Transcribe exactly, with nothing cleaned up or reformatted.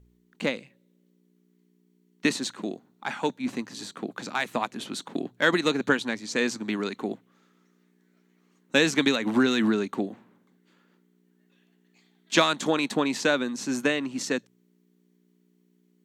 Okay, this is cool. I hope you think this is cool because I thought this was cool. Everybody look at the person next to you and say, this is going to be really cool. This is going to be like really, really cool. John twenty, twenty-seven says, then he said,